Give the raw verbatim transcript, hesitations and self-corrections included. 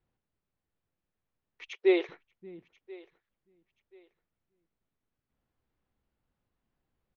Küçük değil. Küçük değil. Küçük değil. Küçük değil.